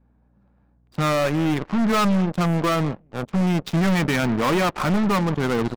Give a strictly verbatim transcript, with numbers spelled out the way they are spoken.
자, 이 황교안 장관 총리 지명에 대한 여야 반응도 한번 저희가 여기서